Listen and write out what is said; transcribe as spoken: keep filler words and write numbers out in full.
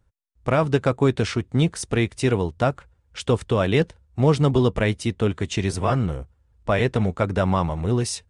Правда, какой-то шутник спроектировал так, что в туалет можно было пройти только через ванную, поэтому, когда мама мылась,